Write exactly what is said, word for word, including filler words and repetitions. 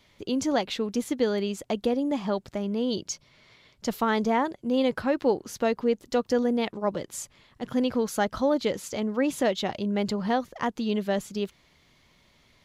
intellectual disabilities are getting the help they need. To find out, Nina Kopel spoke with Doctor Lynette Roberts, a clinical psychologist and researcher in mental health at the University of